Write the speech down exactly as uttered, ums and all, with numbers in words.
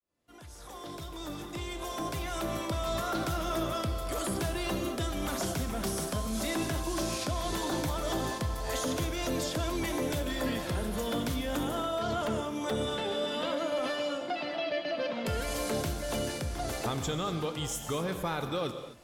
همچنان با ایستگاه فردا